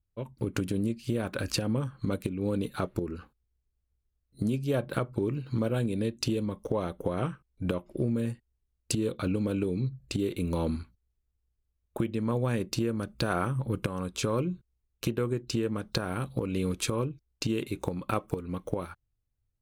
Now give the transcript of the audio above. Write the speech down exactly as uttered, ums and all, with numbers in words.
otuco nyig yat acama makilwongo ni apple. Nyig yat apple marangi ne tye makwar kwar dok ume tye alum alum tye i ngom. Kwidi ma wange tye matar otono col ki doge tye matar olingo col tye i kom apple makwar.